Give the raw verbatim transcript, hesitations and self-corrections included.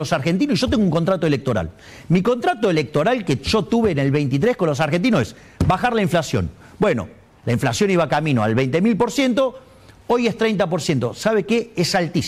los argentinos, yo tengo un contrato electoral. Mi contrato electoral que yo tuve en el veintitrés con los argentinos es bajar la inflación. Bueno, la inflación iba camino al veinte mil por ciento, hoy es treinta por ciento. ¿Sabe qué? Es altísimo.